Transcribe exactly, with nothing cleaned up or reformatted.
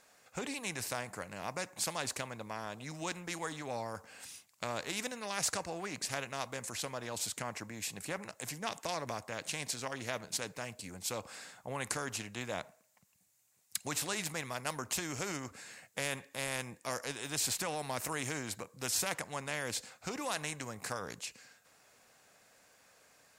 Who do you need to thank right now? I bet somebody's coming to mind. You wouldn't be where you are, uh, even in the last couple of weeks, had it not been for somebody else's contribution. If you haven't, if you've not thought about that, chances are you haven't said thank you. And so I want to encourage you to do that. Which leads me to my number two who, and and or this is still on my three who's, but the second one there is, who do I need to encourage?